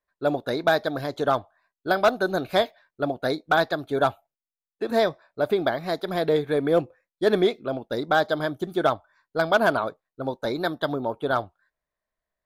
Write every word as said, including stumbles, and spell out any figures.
là một tỷ ba trăm mười hai triệu đồng. Lăn bánh tỉnh thành khác là một tỷ ba trăm triệu đồng. Tiếp theo là phiên bản hai chấm hai D Premium, giá niêm yết là một tỷ ba trăm hai mươi chín triệu đồng. Lăn bánh Hà Nội là một tỷ năm trăm mười một triệu đồng.